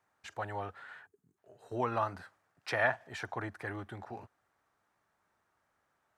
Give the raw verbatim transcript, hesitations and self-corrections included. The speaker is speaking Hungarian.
spanyol, holland, cseh, és akkor itt kerültünk hol.